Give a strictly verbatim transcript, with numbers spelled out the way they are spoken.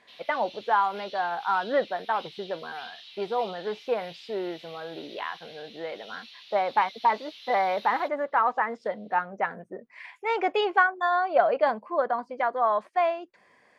但我不知道那个呃日本到底是怎么，比如说我们是县市什么里啊什么什么之类的嘛，对，反反正对，反正它就是高山神冈这样子。那个地方呢有一个很酷的东西叫做飞